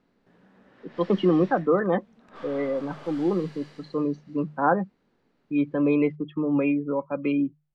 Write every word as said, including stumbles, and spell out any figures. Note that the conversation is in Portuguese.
eu tô sentindo muita dor, né? É, na coluna, não sei se eu sou meio sedentária. E também nesse último mês eu acabei